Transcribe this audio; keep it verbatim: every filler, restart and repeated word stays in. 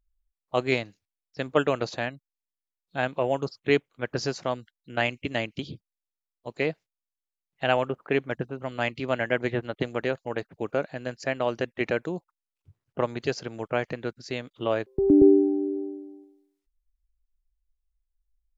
Again, simple to understand. I am I want to scrape matrices from ninety ninety, okay, and I want to scrape matrices from ninety-one hundred, which is nothing but your node exporter, and then send all that data to Prometheus remote right into the same log.